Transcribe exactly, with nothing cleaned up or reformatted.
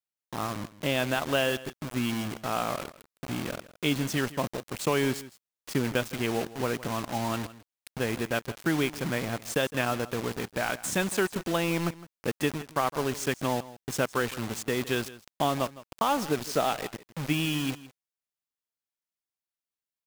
Um, and that led the uh, the uh, agency responsible for Soyuz to investigate what, what had gone on. They did that for three weeks, and they have said now that there was a bad sensor to blame that didn't properly signal the separation of the stages. On the positive side, the